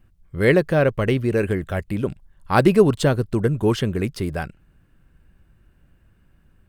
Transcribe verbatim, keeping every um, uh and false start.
வேளக்காரப் படைவீரர்கள் காட்டிலும் அதிக உற்சாகத்துடன் கோஷங்களைச் செய்தான்.